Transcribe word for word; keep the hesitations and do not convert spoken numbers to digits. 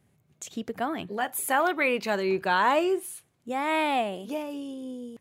to keep it going. Let's celebrate each other, you guys. Yay. Yay.